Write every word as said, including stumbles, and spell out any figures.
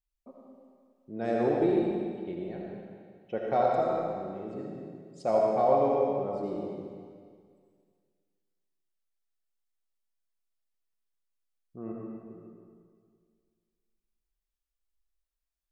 Nairobi, Kenia, Jakarta, Indonesien, Sao Paulo, Brasilien. Hm.